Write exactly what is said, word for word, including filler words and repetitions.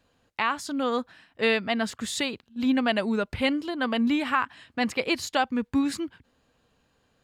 er sådan noget, øh, man har skulle se lige når man er ude at pendle, når man lige har, man skal et stop med bussen,